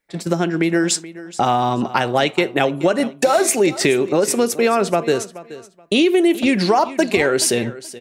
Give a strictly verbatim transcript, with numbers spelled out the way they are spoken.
into the one hundred meters. Um, I like it. Now, what it does lead to, let's, let's be honest about this. Even if you drop the Garrison